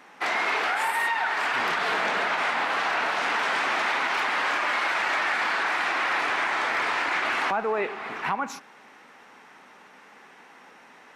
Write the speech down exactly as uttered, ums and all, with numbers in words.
By the way, how much